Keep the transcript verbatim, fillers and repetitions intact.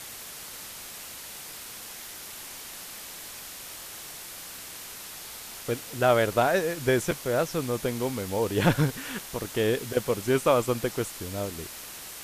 Pues la verdad, eh, de ese pedazo no tengo memoria, porque de por sí está bastante cuestionable.